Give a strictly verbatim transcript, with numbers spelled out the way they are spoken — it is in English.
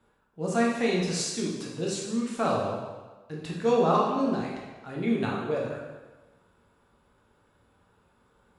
Was I fain to stoop to this rude fellow, and to go out in the night, I knew not whither?